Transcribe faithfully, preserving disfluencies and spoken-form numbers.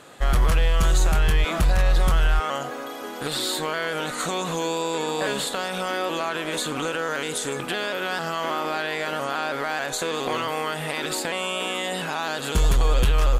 Obliterate you. Just like how my body got no eyebrows too. One on one hand the same, how I do.